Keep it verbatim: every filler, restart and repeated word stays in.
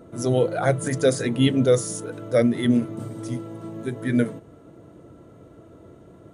So hat sich das ergeben, dass dann eben die, wir eine